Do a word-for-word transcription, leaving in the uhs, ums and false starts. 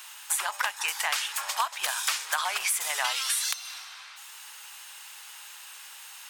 Yaprak yeter. Papya, daha iyisine layıksın.